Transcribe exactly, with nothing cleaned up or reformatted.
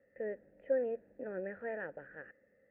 คือช่วงนี้นอนไม่ค่อยหลับอะค่ะ